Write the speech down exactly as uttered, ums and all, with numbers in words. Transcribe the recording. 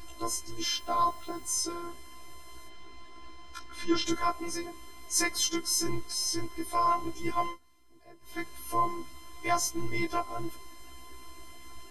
was die Startplätze. Vier Stück hatten sie, sechs Stück sind, sind gefahren und die haben im Endeffekt vom ersten Meter an